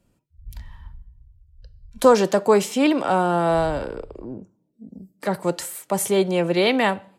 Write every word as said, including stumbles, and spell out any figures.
Тоже такой фильм, как вот в последнее время